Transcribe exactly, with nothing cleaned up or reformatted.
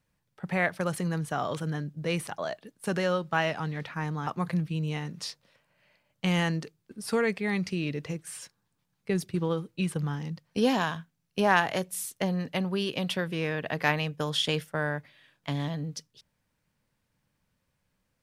prepare it for listing themselves, and then they sell it. So they'll buy it on your timeline, more convenient and sort of guaranteed. It takes gives people ease of mind. Yeah. Yeah. It's and and we interviewed a guy named Bill Schaefer, and